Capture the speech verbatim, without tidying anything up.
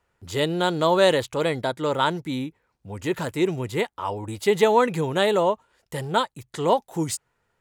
जेन्ना नव्या रॅस्टोरंटांतलो रांदपी म्हजेखातीर म्हजें आवडीचें जेवण घेवन आयलो तेन्ना इतलों खूश